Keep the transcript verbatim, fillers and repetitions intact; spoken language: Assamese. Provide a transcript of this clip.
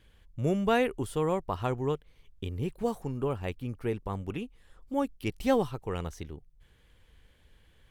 মুম্বাইৰ ওচৰৰ পাহাৰবোৰত এনেকুৱা সুন্দৰ হাইকিং ট্ৰেইল পাম বুলি মই কেতিয়াও আশা কৰা নাছিলোঁ।